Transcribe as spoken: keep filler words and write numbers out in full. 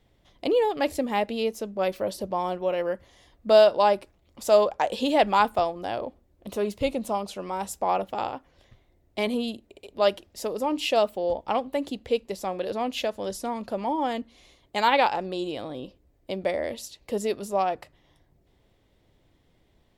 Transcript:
And, you know, it makes him happy. It's a way for us to bond, whatever. But, like, so I, he had my phone, though. And so he's picking songs from my Spotify. And he, like, so it was on shuffle. I don't think he picked the song, but it was on shuffle. The song come on. And I got immediately embarrassed. Because it was like,